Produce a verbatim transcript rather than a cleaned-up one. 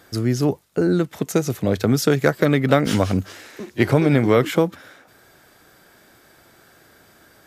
sowieso alle Prozesse von euch. Da müsst ihr euch gar keine Gedanken machen. Wir kommen in den Workshop